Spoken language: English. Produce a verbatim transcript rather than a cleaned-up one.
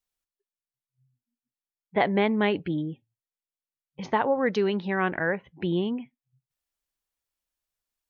that men might be. Is that what we're doing here on earth, being?